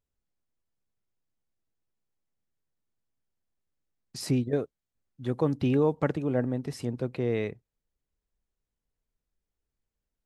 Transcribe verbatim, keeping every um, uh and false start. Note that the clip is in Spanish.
Sí, yo, yo contigo particularmente siento que